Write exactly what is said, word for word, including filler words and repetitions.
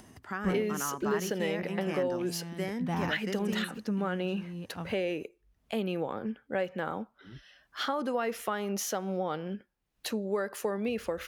is listening and goes, I don't have the money to pay anyone right now. How do I find someone to work for me for